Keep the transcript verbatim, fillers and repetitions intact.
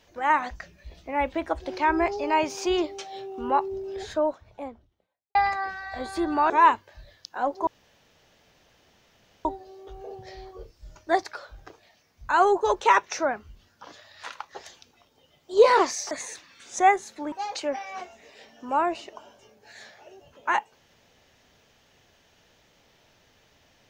back, and I pick up the camera and I see Marshall and I see Marshall trap. I'll go. Let's go. I will go capture him. Yes, successfully capture Marshall. I